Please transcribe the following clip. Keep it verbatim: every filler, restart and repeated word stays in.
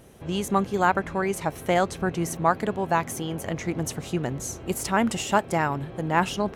These monkey laboratories have failed to produce marketable vaccines and treatments for humans. It's time to shut down the National